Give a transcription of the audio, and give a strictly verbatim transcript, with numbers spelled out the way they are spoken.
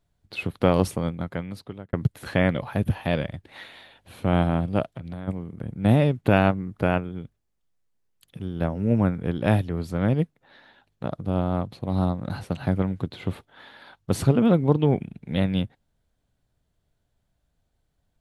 شفتها اصلا انها كان الناس كلها كانت بتتخانق وحياتها حالة يعني. فلا النهائي النهائي بتاع بتاع ال- ال- عموما الاهلي والزمالك، لا ده بصراحة من احسن الحاجات اللي ممكن تشوفها. بس خلي بالك برضو يعني.